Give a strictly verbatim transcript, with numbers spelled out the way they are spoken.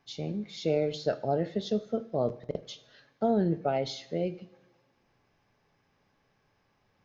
Ching shares the artificial football pitch owned by Schwig.